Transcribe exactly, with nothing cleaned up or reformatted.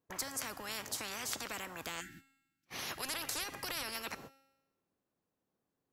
안전사고에 주의하시기 바랍니다. 오늘은 기압골의 영향을